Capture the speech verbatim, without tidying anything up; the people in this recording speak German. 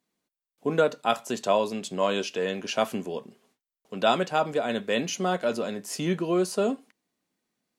hundertachtzigtausend neue Stellen geschaffen wurden. Und damit haben wir eine Benchmark, also eine Zielgröße,